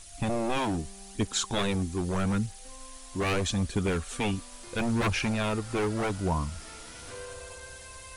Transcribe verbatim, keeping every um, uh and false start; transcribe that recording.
"Hello!" exclaimed the women, rising to their feet and rushing out of their wigwam.